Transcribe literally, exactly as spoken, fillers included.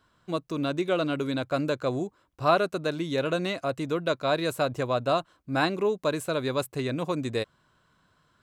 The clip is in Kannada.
ಮತ್ತು ನದಿಗಳ ನಡುವಿನ ಕಂದಕವು ಭಾರತದಲ್ಲಿ ಎರಡನೇ ಅತಿದೊಡ್ಡ ಕಾರ್ಯಸಾಧ್ಯವಾದ ಮ್ಯಾಂಗ್ರೋವ್ ಪರಿಸರ ವ್ಯವಸ್ಥೆಯನ್ನು ಹೊಂದಿದೆ.